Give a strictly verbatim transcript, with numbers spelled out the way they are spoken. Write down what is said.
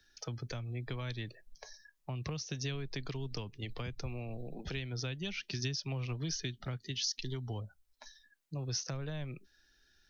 чтобы там не говорили. Он просто делает игру удобнее, поэтому время задержки здесь можно выставить практически любое. Ну, выставляем